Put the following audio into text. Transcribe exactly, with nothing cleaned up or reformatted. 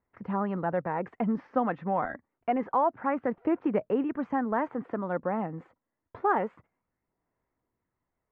Italian leather bags, and so much more. And is all priced at fifty to eighty percent less than similar brands. Plus,